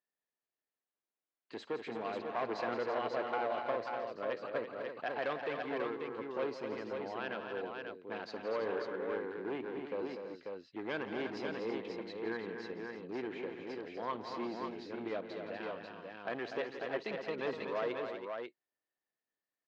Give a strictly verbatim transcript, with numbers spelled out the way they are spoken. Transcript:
description-wise, probably sounded a lot like Kyle Okposo, right? Like, I don't think you were replacing him in the lineup with Masavoy or Eric because, because you're going to need some age and experience and leadership. It's a long season. It's going to be ups and downs. I understand. I think Tim is right.